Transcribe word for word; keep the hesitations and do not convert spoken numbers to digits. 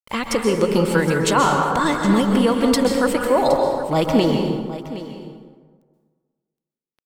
Actively looking for a new job, but might be open to the perfect role, like me.